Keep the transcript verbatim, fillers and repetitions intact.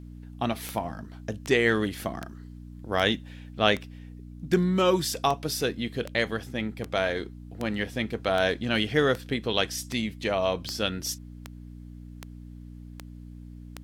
on a farm, a dairy farm, right? Like, the most opposite you could ever think about when you think about, you know, you hear of people like Steve Jobs and